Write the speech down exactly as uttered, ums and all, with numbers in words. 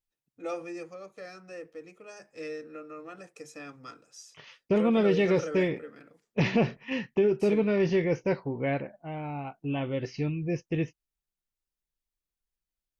Los videojuegos que hagan de películas, eh, lo normal es que sean malas. ¿Tú Creo que alguna lo vez vi al revés llegaste, primero. ¿tú, tú alguna Sí. vez llegaste a jugar a la versión de Street